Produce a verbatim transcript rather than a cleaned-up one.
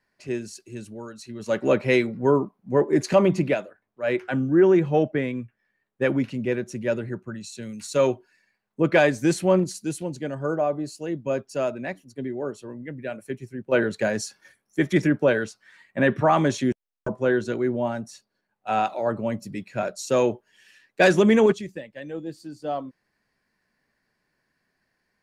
his his words. He was like, look, hey, we're we're it's coming together, right? I'm really hoping that we can get it together here pretty soon. So look, guys, this one's this one's going to hurt, obviously, but uh, the next one's going to be worse. So we're going to be down to fifty-three players, guys, fifty-three players. And I promise you, our players that we want uh, are going to be cut. So, guys, let me know what you think. I know this is um,